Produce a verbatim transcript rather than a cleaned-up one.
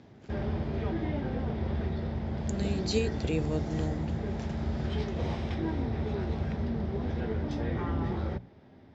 найди три в одном.